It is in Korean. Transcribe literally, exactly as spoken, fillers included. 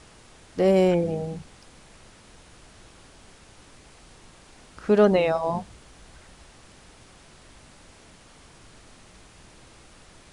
네. 그러네요.